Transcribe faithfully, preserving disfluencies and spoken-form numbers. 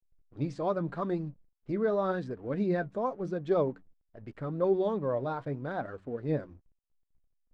When he saw them coming, he realized that what he had thought was a joke had become no longer a laughing matter for him.